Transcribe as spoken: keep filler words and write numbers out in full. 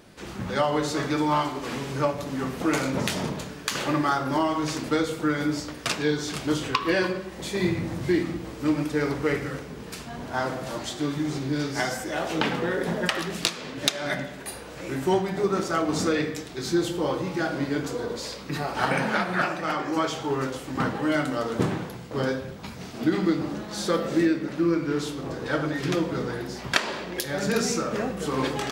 They always say get along with a little help from your friends. One of my longest and best friends is Mister M T V, Newman Taylor Baker. I, I'm still using his. I, I was very happy. And before we do this, I will say it's his fault. He got me into this. I, I learned about washboards from my grandmother, but Newman sucked me into doing this with the Ebony Hillbillies as his son. So